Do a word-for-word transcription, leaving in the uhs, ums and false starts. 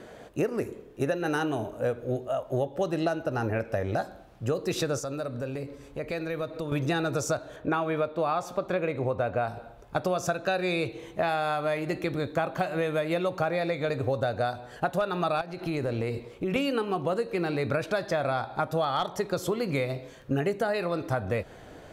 ಇರಲಿ, ಇದನ್ನು ನಾನು ಒಪ್ಪೋದಿಲ್ಲ ಅಂತ ನಾನು ಹೇಳ್ತಾ ಇಲ್ಲ ಜ್ಯೋತಿಷ್ಯದ ಸಂದರ್ಭದಲ್ಲಿ. ಯಾಕೆಂದರೆ ಇವತ್ತು ವಿಜ್ಞಾನದ ಸ ನಾವು ಇವತ್ತು ಆಸ್ಪತ್ರೆಗಳಿಗೆ ಹೋದಾಗ ಅಥವಾ ಸರ್ಕಾರಿ ಇದಕ್ಕೆ ಕಾರ್ಖಾ ಎಲ್ಲೋ ಕಾರ್ಯಾಲಯಗಳಿಗೆ ಹೋದಾಗ ಅಥವಾ ನಮ್ಮ ರಾಜಕೀಯದಲ್ಲಿ ಇಡೀ ನಮ್ಮ ಬದುಕಿನಲ್ಲಿ ಭ್ರಷ್ಟಾಚಾರ ಅಥವಾ ಆರ್ಥಿಕ ಸುಲಿಗೆ ನಡೀತಾ ಇರುವಂಥದ್ದೇ.